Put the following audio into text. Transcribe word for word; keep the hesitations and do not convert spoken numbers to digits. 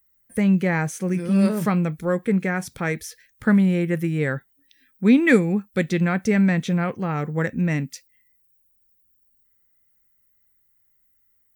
Methane gas leaking Ugh. from the broken gas pipes permeated the air. We knew, but did not dare mention out loud what it meant.